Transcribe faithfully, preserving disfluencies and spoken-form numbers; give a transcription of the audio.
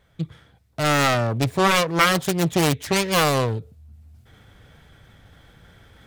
Uh, before launching into a tra- uh,